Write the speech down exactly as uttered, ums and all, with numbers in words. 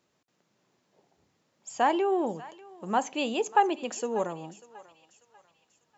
салют в москве есть памятник суворову